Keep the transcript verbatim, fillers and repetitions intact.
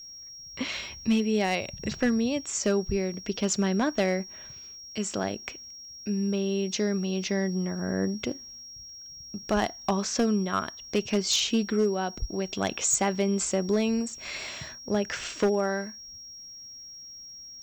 maybe I, for me, it's so weird because my mother is like major, major nerd, but also not, because she grew up with like seven siblings, like four